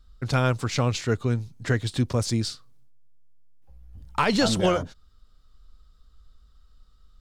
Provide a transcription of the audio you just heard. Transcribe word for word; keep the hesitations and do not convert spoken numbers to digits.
time for Sean Strickland, Dricus Du Plessis. I just want to.